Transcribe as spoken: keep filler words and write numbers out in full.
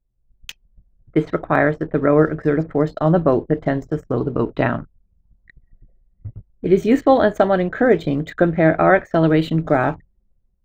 This requires that the rower exert a force on the boat that tends to slow the boat down. It is useful and somewhat encouraging to compare our acceleration graph